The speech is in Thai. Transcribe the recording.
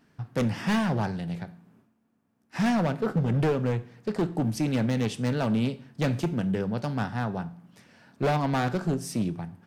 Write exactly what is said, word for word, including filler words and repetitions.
เป็นห้าวันเลยนะครับห้าวันก็คือเหมือนเดิมเลยก็คือกลุ่ม Senior Management เหล่านี้ยังคิดเหมือนเดิมว่าต้องมาห้าวันลองเอามาก็คือสี่วัน